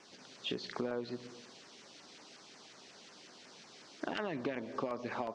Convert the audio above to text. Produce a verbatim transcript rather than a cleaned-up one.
Just close it. I'm not gonna close the whole